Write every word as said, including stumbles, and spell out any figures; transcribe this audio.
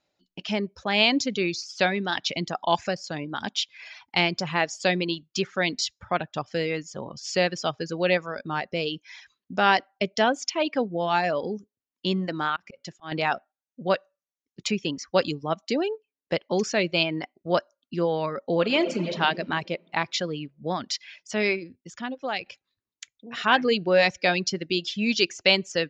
can plan to do so much and to offer so much and to have so many different product offers or service offers or whatever it might be. But it does take a while in the market to find out what two things, what you love doing, but also then what your audience and your target market actually want. So it's kind of like hardly worth going to the big, huge expense of